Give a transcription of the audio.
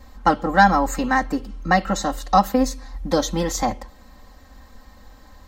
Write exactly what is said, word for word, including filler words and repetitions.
pel programa ofimàtic Microsoft Office dos mil set.